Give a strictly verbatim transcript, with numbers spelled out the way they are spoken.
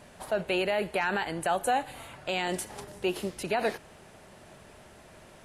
Alpha, beta, gamma, and delta, and they can together